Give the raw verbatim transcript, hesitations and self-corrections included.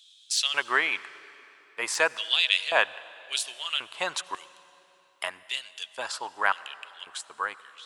The son agreed. They said the light ahead was the one on Kent's group, and then the vessel grounded amongst the breakers.